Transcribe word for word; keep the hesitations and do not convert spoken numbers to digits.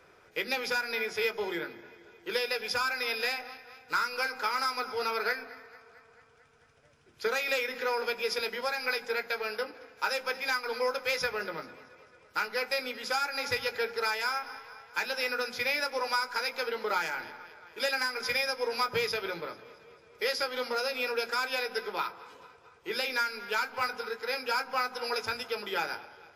என்ன விசாரணை செய்ய போகிறீர்கள்? இல்ல இல்ல விசாரணை இல்ல, நாங்கள் காணாமல் போனவர்கள் சிறையில இருக்கிறவர்கள் பற்றிய சில விவரங்களை திரட்ட வேண்டும், அதை பற்றி நாங்கள் உங்களோடு பேச வேண்டும் என்று நான் கேட்டேன். நீ விசாரணை செய்ய கேட்கிறாயா அல்லது என்னுடன் சிநேகபூர்வமாக கதைக்க விரும்புகிறாயா? இல்ல இல்ல நாங்கள் சிநேகபூர்வமா பேச விரும்புகிறோம். பேச விரும்புறதை நீ என்னுடைய காரியாலயத்துக்கு வா. இல்லை நான் யாழ்ப்பாணத்தில் இருக்கிறேன், யாழ்ப்பாணத்தில் உங்களை சந்திக்க முடியாதா?